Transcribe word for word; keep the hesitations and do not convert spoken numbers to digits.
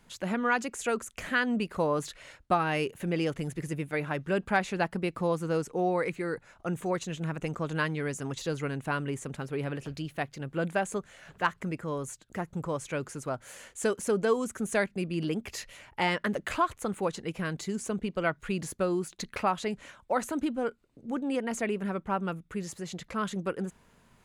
The hemorrhagic strokes can be caused by familial things, because if you have very high blood pressure, that could be a cause of those. Or if you're unfortunate and have a thing called an aneurysm, which does run in families sometimes, where you have a little defect in a blood vessel, that can be caused, that can cause strokes as well. So so those can certainly be linked. Uh, and the clots, unfortunately, can too. Some people are predisposed to clotting, or some people wouldn't necessarily even have a problem of predisposition to clotting, but in the